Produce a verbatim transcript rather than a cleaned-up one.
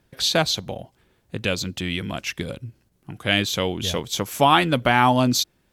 accessible, it doesn't do you much good. Okay, so yeah. so so find the balance.